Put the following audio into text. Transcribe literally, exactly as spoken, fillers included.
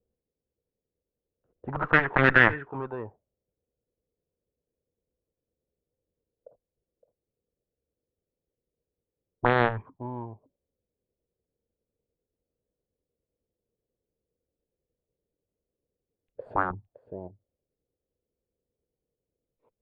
O que tu fez de comida aí? De comida aí? Hum, hum. Sim, sim.